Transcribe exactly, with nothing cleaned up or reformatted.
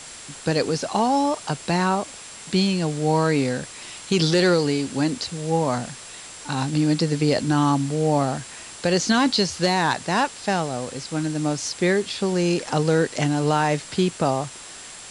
but it was all about being a warrior. He literally went to war. Um, he went to the Vietnam War. But it's not just that. That fellow is one of the most spiritually alert and alive people